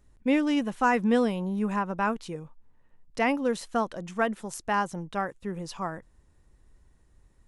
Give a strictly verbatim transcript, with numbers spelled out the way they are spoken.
Merely the five million you have about you. Danglars felt a dreadful spasm dart through his heart.